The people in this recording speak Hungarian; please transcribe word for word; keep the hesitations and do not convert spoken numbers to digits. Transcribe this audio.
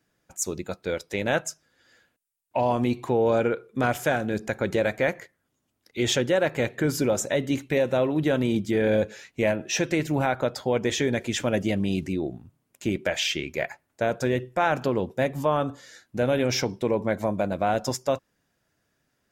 játszódik a történet, amikor már felnőttek a gyerekek, és a gyerekek közül az egyik például ugyanígy uh, ilyen sötét ruhákat hord, és őnek is van egy ilyen médium képessége. Tehát, hogy egy pár dolog megvan, de nagyon sok dolog megvan benne változtat.